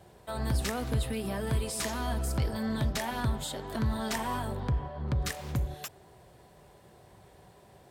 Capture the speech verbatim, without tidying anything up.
On this road, which reality sucks. Feeling them down, shut them all out.